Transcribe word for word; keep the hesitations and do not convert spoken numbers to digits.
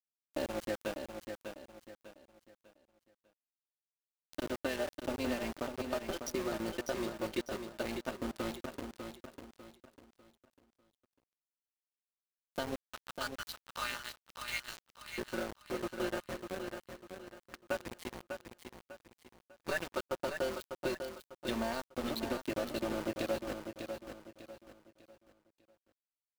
caminar en cuatro patas, igualmente también porque también treinta puntos ayuda, puntos ayuda, puntos ayuda, puntos ayuda. También, también, pero, pero, pero, pero, bueno, pues patas, pues, yo me hago, no sé lo quiero hacer, no lo quiero hacer, no lo quiero hacer, no lo quiero hacer.